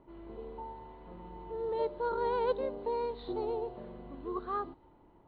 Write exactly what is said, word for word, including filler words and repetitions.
Mais près du péché, vous rappelez